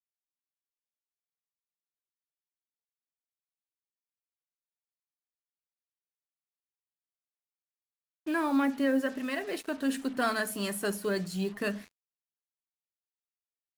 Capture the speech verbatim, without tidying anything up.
Não, Matheus, é a primeira vez que eu tô escutando assim essa sua dica.